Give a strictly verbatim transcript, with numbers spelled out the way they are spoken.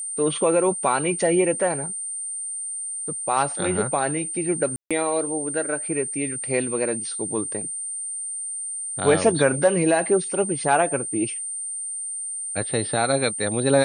तो उसको अगर वो पानी चाहिए रहता है ना, तो पास में जो हाँ पानी की जो डब्बियां और वो उधर रखी रहती है, जो ठेल वगैरह जिसको बोलते हैं, वो हाँ, ऐसा उसको। गर्दन हिला के उस तरफ इशारा करती है। अच्छा, इशारा करते हैं, मुझे लगा